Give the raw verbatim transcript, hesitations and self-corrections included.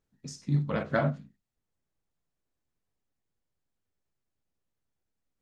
Escribo por acá.